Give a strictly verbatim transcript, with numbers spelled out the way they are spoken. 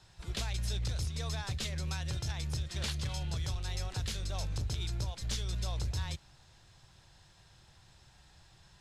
奪い尽くす夜が明けるまで歌い尽くす今日も夜な夜な集うヒップホップ中毒